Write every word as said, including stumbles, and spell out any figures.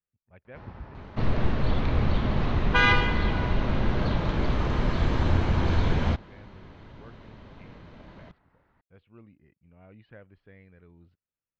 Like that. Family working and basketball. That's really it. You know, I used to have this saying that it was